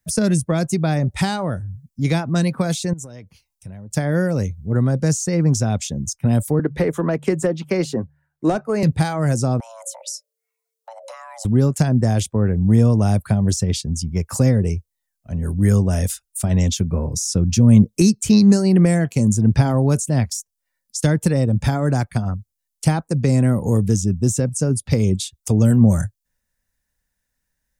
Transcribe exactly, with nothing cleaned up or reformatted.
Episode is brought to you by Empower. You got money questions like, can I retire early? What are my best savings options? Can I afford to pay for my kids' education? Luckily, Empower has all the answers. With a real-time dashboard and real live conversations, you get clarity on your real life financial goals. So join eighteen million Americans and Empower what's next. Start today at empower dot com. Tap the banner or visit this episode's page to learn more.